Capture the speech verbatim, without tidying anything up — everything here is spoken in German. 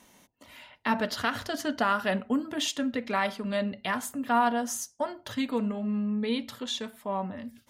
Er betrachtete darin unbestimmte Gleichungen ersten Grades und trigonometrische Formeln.